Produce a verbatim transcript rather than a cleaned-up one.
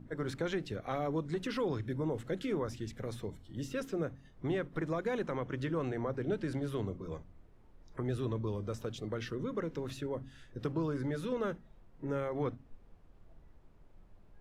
Я говорю, скажите, а вот для тяжелых бегунов какие у вас есть кроссовки? Естественно, мне предлагали там определенные модели, но это из Мизуно было. У Мизуно было достаточно большой выбор этого всего. Это было из Мизуно. Вот.